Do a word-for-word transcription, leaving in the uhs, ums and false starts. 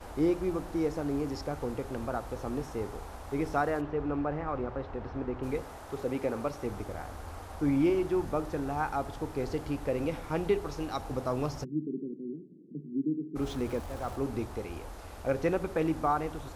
एक भी व्यक्ति ऐसा नहीं है जिसका कॉन्टैक्ट नंबर आपके सामने सेव हो। देखिए सारे अनसेव नंबर हैं और यहाँ पर स्टेटस में देखेंगे तो सभी का नंबर सेव दिख रहा है। तो ये जो बग चल रहा है आप इसको कैसे ठीक करेंगे हंड्रेड परसेंट आपको बताऊँगा, सभी तरीके बताऊँगा। इस वीडियो को शुरू से लेकर तक आप लोग देखते रहिए। अगर चैनल पर पहली बार है तो